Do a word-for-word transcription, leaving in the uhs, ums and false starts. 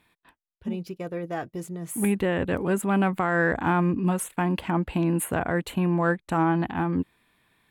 putting together that business. We did. It was one of our um, most fun campaigns that our team worked on. Um,